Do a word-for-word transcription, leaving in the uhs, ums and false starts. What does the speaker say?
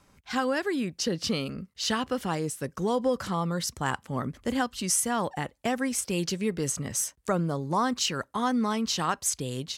However you cha-ching, Shopify is the global commerce platform that helps you sell at every stage of your business. From the launch your online shop stage